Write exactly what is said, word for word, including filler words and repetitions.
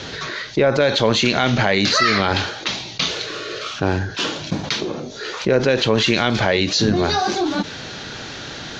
要再重新安排一次吗？啊，要再重新安排一次吗？